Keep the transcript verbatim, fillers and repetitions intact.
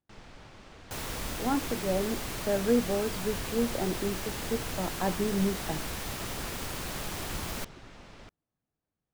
Once again, the rebels refused and insisted for Abi Musa.